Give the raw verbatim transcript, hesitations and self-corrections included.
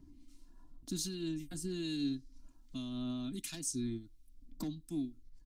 就是但是呃一开始公布